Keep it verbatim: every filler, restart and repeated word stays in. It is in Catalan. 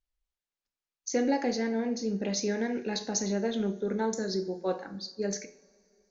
Sembla que ja no ens impressionen les passejades nocturnes dels hipopòtams i els cridats.